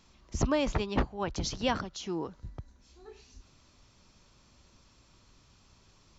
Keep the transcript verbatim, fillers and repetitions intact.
В смысле не хочешь? Я хочу.